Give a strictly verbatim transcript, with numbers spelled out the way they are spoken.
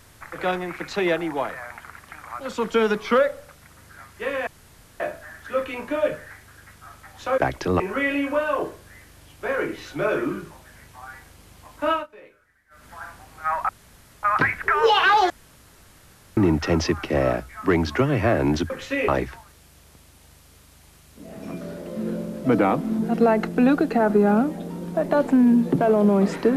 They're going in for tea anyway. This'll do the trick. Yeah, it's looking good. So back to life. Really well. It's very smooth. Perfect. Wow! Intensive care brings dry hands to life. Madame? I'd like beluga caviar. A dozen bellon oysters.